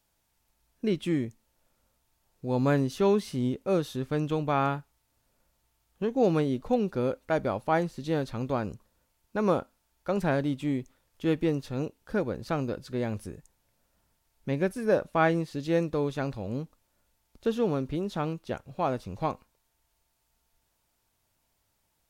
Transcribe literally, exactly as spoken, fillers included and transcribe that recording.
例句：我们休息二十分钟吧。如果我们以空格代表发音时间的长短，那么刚才的例句就会变成课本上的这个样子，每个字的发音时间都相同，这是我们平常讲话的情况。